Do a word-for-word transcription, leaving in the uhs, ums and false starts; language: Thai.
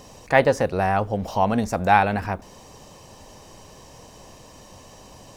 ใกล้จะเสร็จแล้วผมขอมาหนึ่งสัปดาห์แล้วนะครับ